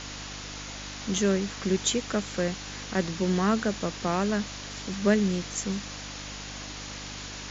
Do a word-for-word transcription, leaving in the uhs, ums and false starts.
джой включи кафе от бумага попала в больницу